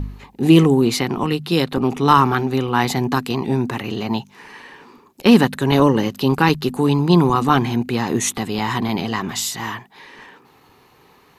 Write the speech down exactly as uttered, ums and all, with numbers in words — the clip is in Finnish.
Viluisen oli kietonut laamanvillaisen takin ympärilleni. Eivätkö ne olleetkin kaikki kuin minua vanhempia ystäviä hänen elämässään?